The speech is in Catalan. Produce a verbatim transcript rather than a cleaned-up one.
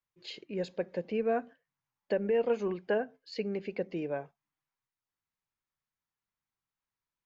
i expectativa també resulta significativa.